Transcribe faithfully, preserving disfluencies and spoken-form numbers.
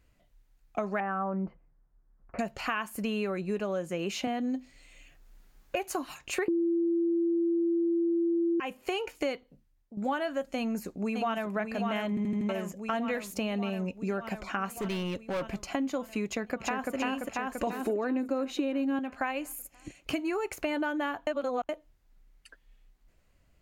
around capacity or utilization, it's a tricky. I think that one of the things we want to recommend wanna, is understanding wanna, your wanna, capacity wanna, or potential future capacity, capacity, capacity before negotiating on a price. Can you expand on that a little bit?